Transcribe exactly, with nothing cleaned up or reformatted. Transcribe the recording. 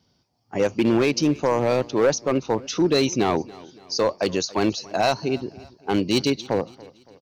I have been waiting for her to respond for two days now, so I just went ahead and did it for her.